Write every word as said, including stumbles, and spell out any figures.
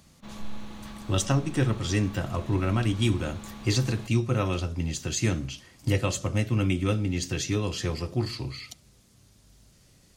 L'estalvi que representa el programari lliure és atractiu per a les administracions, ja que els permet una millor administració dels seus recursos.